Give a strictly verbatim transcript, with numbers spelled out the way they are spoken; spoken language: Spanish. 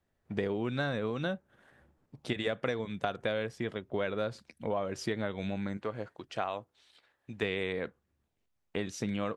De una, de una. Quería preguntarte a ver si recuerdas o a ver si en algún momento has escuchado de el señor